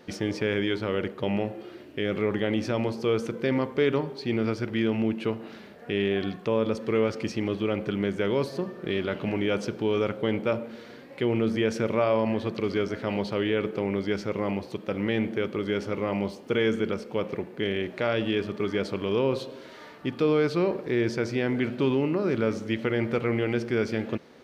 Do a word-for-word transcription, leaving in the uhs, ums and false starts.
Licencia de Dios, a ver cómo eh, reorganizamos todo este tema, pero sí nos ha servido mucho eh, todas las pruebas que hicimos durante el mes de agosto. Eh, la comunidad se pudo dar cuenta que unos días cerrábamos, otros días dejamos abierto, unos días cerramos totalmente, otros días cerramos tres de las cuatro eh, calles, otros días solo dos, y todo eso eh, se hacía en virtud, uno, de las diferentes reuniones que se hacían con